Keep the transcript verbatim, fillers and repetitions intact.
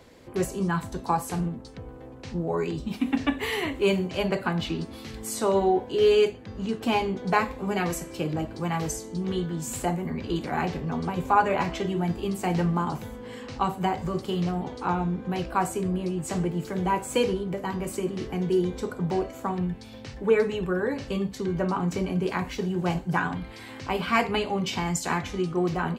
It was enough to cause some worry in in the country. So it you can back when I was a kid, like when I was maybe seven or eight, or I don't know, my father actually went inside the mouth of that volcano. Um, my cousin married somebody from that city, Batangas City, and they took a boat from where we were into the mountain, and they actually went down. I had my own chance to actually go down